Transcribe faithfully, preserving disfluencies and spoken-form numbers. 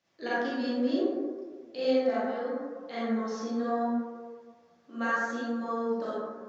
Lucky Win Win, A and W, and Moschino Massimo